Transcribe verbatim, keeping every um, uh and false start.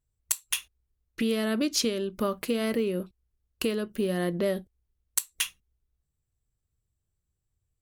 Pyerabicel poke aryo kelo pyeradek.